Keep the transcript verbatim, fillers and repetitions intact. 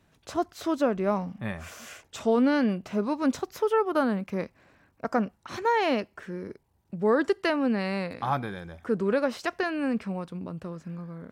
첫 소절이요? 네. 저는 대부분 첫 소절보다는 이렇게 약간 하나의 그 월드 때문에 아, 네네네. 그 노래가 시작되는 경우가 좀 많다고 생각을